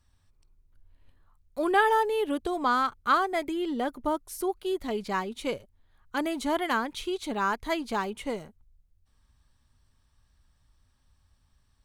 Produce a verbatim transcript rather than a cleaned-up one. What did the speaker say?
ઉનાળાની ઋતુમાં આ નદી લગભગ સૂકી થઈ જાય છે અને ઝરણા છીછરા થઈ જાય છે.